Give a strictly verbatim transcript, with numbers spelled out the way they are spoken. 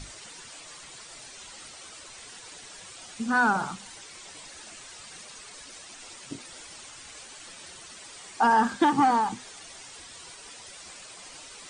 हाँ। अ,